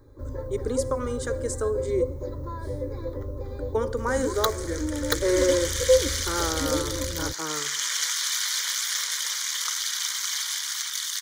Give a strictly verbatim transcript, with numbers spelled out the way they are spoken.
E principalmente a questão de quanto mais óbvia é a, a, a